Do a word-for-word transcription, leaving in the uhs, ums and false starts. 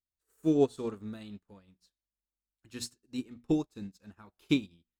four sort of main points. Just the importance and how key